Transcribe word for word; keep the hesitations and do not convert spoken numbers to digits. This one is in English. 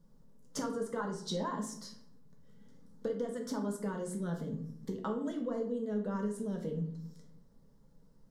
tells us God is just, but it doesn't tell us God is loving. The only way we know God is loving